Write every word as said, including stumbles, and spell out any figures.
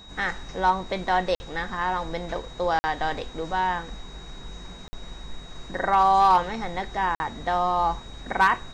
อ่ะลองเป็นดอเด็กนะคะลองเป็นตัวดอเด็กดูบ้างรอไม่หันอากาศดอรัด